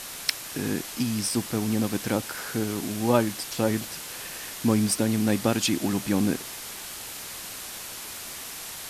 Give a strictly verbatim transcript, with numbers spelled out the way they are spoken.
i zupełnie nowy track Wild Child, moim zdaniem najbardziej ulubiony